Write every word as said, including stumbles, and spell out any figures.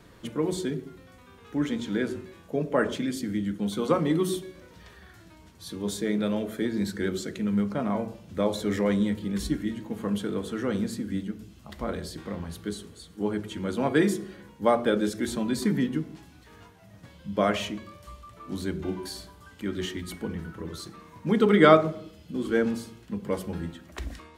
Para você, por gentileza, compartilhe esse vídeo com seus amigos. Se você ainda não o fez, inscreva-se aqui no meu canal, dá o seu joinha aqui nesse vídeo. Conforme você dá o seu joinha, esse vídeo aparece para mais pessoas. Vou repetir mais uma vez, vá até a descrição desse vídeo, baixe os e-books que eu deixei disponível para você. Muito obrigado, nos vemos no próximo vídeo.